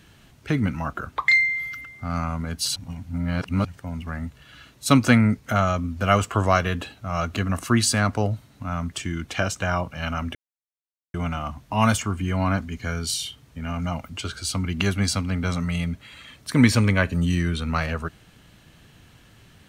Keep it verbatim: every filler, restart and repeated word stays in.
pigment marker. Um, it's my phone's ring. Something um, that I was provided, uh, given a free sample um, to test out, and I'm doing a honest review on it because, you know, no, just because somebody gives me something doesn't mean it's going to be something I can use in my every.